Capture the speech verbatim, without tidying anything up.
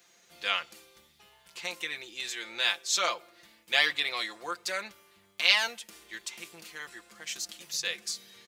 Done. Can't get any easier than that. So, now you're getting all your work done, and you're taking care of your precious keepsakes.